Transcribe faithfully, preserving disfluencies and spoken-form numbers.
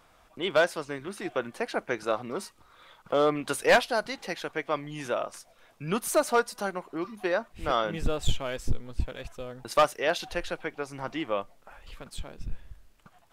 Nee, weißt du, was nicht lustig bei den Texture Pack Sachen ist? Ähm, das erste H D Texture Pack war Misas. Nutzt das heutzutage noch irgendwer? Ich Nein. Misas scheiße, muss ich halt echt sagen. Das war das erste Texture Pack, das in H D war. Ich fand's scheiße.